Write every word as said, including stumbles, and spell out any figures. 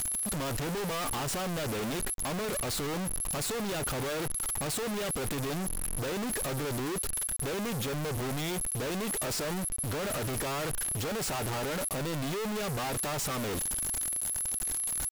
માધ્યમોમાં આસામના દૈનિક અમર અસોમ, અસોમિયા ખબર, અસોમિયા પ્રતિદિન, દૈનિક અગ્રદૂત, દૈનિક જન્મભૂમિ, દૈનિક અસમ, ગણ અધિકાર, જનસાધારણ અને નિયોમિયા વાર્તા સામેલ.